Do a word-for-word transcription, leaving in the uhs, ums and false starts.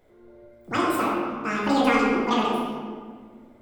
One episode, uh, putting your drawing, whatever it is.